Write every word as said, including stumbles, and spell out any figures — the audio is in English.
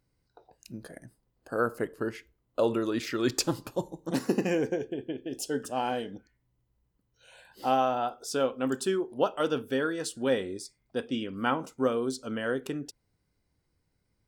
Okay. Perfect for elderly Shirley Temple. It's her time. Uh, so, number two, what are the various ways that the Mount Rose American